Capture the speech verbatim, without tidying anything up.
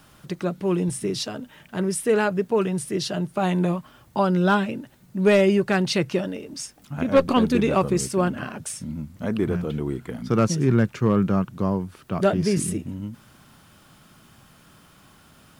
particular polling station. And we still have the polling station finder online where you can check your names. People I, I, come I to the office to and ask. Mm-hmm. I did it right. on the weekend. So that's yes. electoral dot gov dot b c. Mm-hmm.